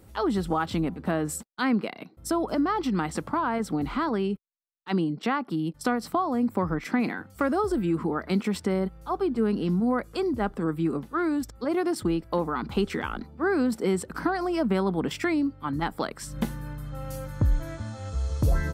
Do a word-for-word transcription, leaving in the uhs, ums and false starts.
I was just watching it because I'm gay. So imagine my surprise when Hallie, I mean Jackie, starts falling for her trainer. For those of you who are interested, I'll be doing a more in-depth review of Bruised later this week over on Patreon. Bruised is currently available to stream on Netflix.